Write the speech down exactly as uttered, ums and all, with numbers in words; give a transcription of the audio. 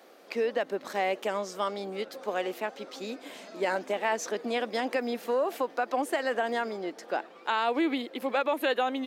queue d'à peu près quinze à vingt minutes pour aller faire pipi. Il y a intérêt à se retenir bien comme il faut. Il ne faut pas penser à la dernière minute, quoi. Ah oui, oui, il ne faut pas penser à la dernière minute.